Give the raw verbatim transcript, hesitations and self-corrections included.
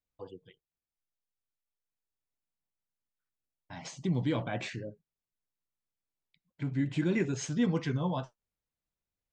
我就可以。哎，Steam 比较白痴，就比如举个例子，Steam 只能往